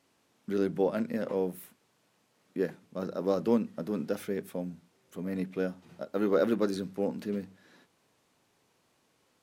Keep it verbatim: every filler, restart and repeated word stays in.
really bought into it. Of yeah, I, well, I don't, I don't differentiate from from any player. Everybody, everybody's important to me.